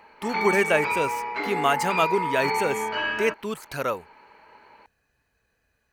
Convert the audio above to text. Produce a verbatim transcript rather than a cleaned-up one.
तू पुढे जायचंस की माझ्या मागून यायचंस ते तूच ठरव.